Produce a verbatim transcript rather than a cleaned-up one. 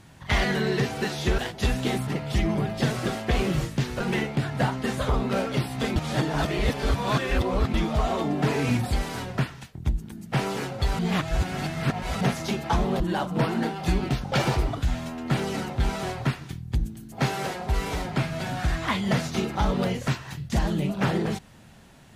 Analysts that should just can't stick you with just a face. Admit that this hunger is speech, and I'll be in the morning when you always. That's G all I wanna do. I lost you always, darling. I lost